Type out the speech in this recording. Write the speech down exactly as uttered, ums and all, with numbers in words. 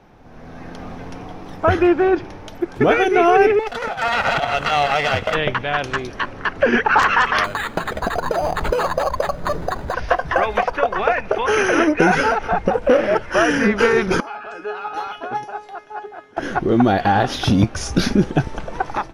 Hi, David! Why not? Uh, no, I got kicked badly. Bro, we still won! Hi, David! With my ass cheeks.